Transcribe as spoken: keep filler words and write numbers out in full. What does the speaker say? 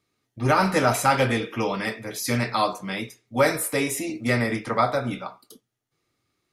Durante la saga del Clone, versione Ultimate, Gwen Stacy viene ritrovata viva.